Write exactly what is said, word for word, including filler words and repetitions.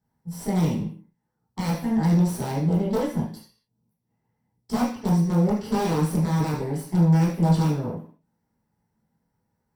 the same. Often I decide that it isn't. Dick is very curious about others and life in general.